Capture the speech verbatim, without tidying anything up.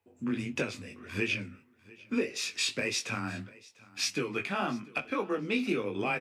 really does need revision. This space-time. Still to come, a Pilbara meteor light